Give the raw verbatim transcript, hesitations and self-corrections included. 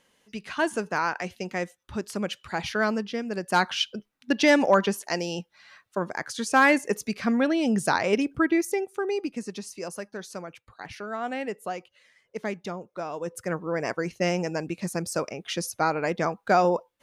because of that, I think I've put so much pressure on the gym that it's actually the gym or just any form of exercise. It's become really anxiety producing for me because it just feels like there's so much pressure on it. It's like, if I don't go, it's going to ruin everything. And then because I'm so anxious about it, I don't go.